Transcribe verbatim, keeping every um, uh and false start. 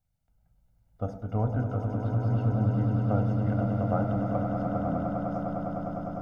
Das bedeutet, dass die Versicherung jedenfalls ihrer Verwaltung verantwortlich ist.